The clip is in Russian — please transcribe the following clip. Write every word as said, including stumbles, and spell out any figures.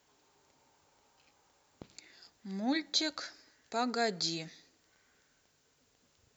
мультик погоди